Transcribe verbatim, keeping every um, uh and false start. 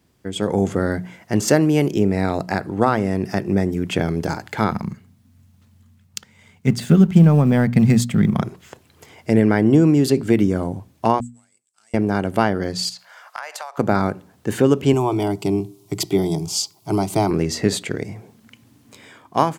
are over and send me an email at ryan at menugem dot com. It's Filipino-American History Month, and in my new music video, Off-White, I Am Not a Virus, I talk about the Filipino-American experience and my family's history. Off